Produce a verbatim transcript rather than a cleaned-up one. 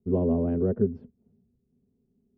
La La Land Records.